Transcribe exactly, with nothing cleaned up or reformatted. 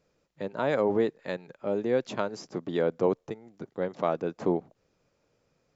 and I await an earlier chance to be a doting grandfather too